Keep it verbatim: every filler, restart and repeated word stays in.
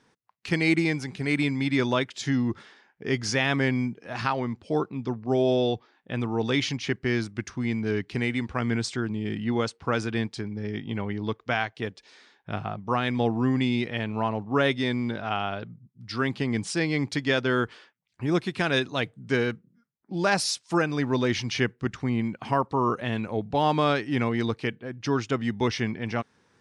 Canadians and Canadian media like to examine how important the role and the relationship is between the Canadian Prime Minister and the U S President. And they, you know, you look back at uh, Brian Mulroney and Ronald Reagan uh, drinking and singing together. You look at kind of like the less friendly relationship between Harper and Obama. You know, you look at, at George W. Bush and, and John.